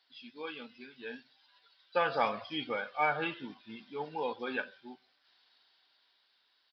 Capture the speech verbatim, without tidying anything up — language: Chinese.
许多影评人赞赏剧本暗黑主题、幽默和演出。